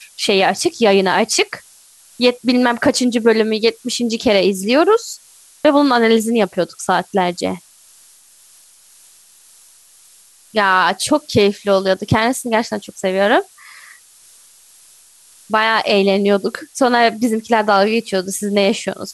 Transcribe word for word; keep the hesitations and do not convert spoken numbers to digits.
şeyi açık, yayını açık. Yet, bilmem kaçıncı bölümü yetmişinci kere izliyoruz. Ve bunun analizini yapıyorduk saatlerce. Ya çok keyifli oluyordu. Kendisini gerçekten çok seviyorum. Bayağı eğleniyorduk. Sonra bizimkiler dalga geçiyordu. Siz ne yaşıyorsunuz